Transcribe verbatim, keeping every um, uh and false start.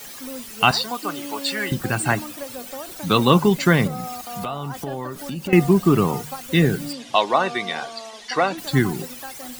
足元にご注意ください。The local train bound for Ikebukuro is arriving at track two.